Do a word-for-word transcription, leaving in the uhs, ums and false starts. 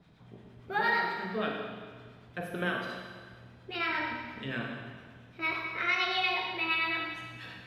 What? What? That's the mouse. Mouse. Yeah.